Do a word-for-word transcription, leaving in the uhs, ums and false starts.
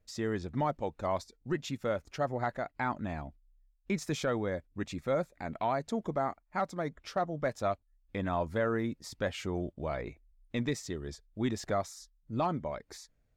series of my podcast, Richie Firth Travel Hacker, out now. It's the show where Richie Firth and I talk about how to make travel better in our very special way. In this series, we discuss Lime bikes.